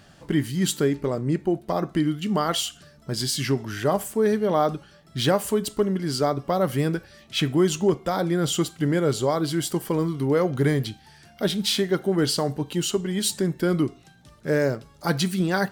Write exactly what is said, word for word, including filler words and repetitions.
previsto aí pela Meeple para o período de março, mas esse jogo já foi revelado, já foi disponibilizado para venda, chegou a esgotar ali nas suas primeiras horas e eu estou falando do El Grande. A gente chega a conversar um pouquinho sobre isso, tentando é, adivinhar